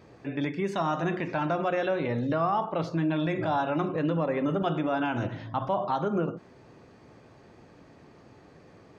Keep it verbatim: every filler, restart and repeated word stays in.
ഇതിലേക്ക് ഈ സാധനം കിട്ടാണ്ടാൻ പറയാലോ എല്ലാ പ്രശ്നങ്ങളുടെയും കാരണം എന്ന് പറയുന്നത് മദ്യപാനാണ്. അപ്പോൾ അത് നിർ